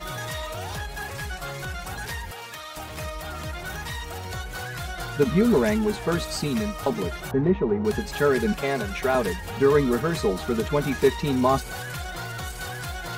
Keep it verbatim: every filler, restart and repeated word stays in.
The boomerang was first seen in public, initially with its turret and cannon shrouded, during rehearsals for the twenty fifteen Moscow